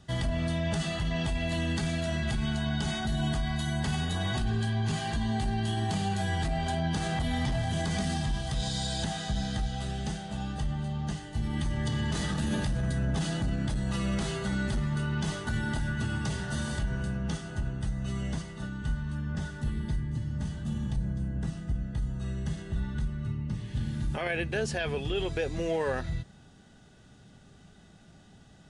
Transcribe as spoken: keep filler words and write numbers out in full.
Alright, it does have a little bit more